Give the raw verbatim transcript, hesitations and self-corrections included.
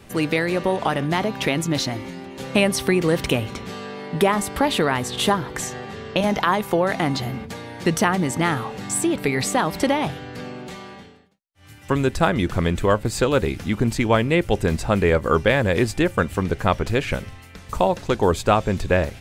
variable automatic transmission, hands-free liftgate, gas pressurized shocks, and I four engine. The time is now. See it for yourself today. From the time you come into our facility, you can see why Napleton's Hyundai of Urbana is different from the competition. Call, click, or stop in today.